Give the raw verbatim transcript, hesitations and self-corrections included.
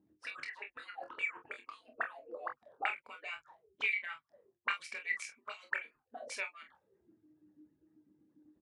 Beautiful male, beauty, Lungo, Arconda, Jena, Austerlitz, Wahlgren, and so on.